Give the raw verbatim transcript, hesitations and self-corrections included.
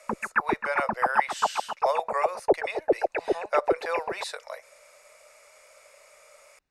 we've been a very slow growth community mm-hmm. up until recently.